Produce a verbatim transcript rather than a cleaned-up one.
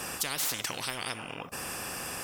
加洗头还有按摩。